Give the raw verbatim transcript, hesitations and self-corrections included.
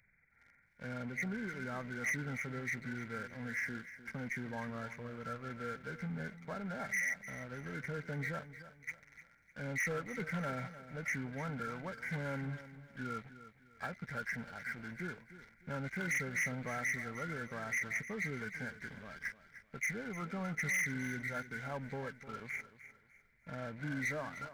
And it's immediately obvious, even for those of you that only shoot twenty-two long rifle or whatever, that they can make quite a mess. Uh, they really tear things up. And so it really kind of makes you wonder, what can your eye protection actually do? Now, in the case of sunglasses or regular glasses, supposedly they can't do much. But today we're going to see exactly how bulletproof uh, these are.